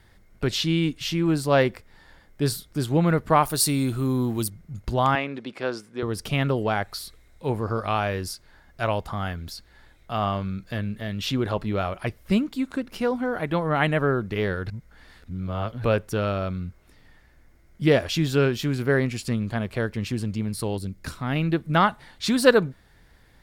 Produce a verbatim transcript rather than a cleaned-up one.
but she she was like this this woman of prophecy who was blind because there was candle wax over her eyes at all times, um, and and she would help you out. I think you could kill her. I don't remember. I never dared, but um, yeah, she was a she was a very interesting kind of character, and she was in Demon Souls and kind of not. She was at a